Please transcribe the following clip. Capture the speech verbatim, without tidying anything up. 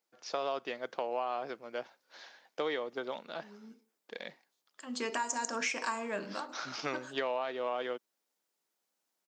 稍稍点个头啊什么的，都有这种的。嗯、对，感觉大家都是 I 人吧？有啊有啊有。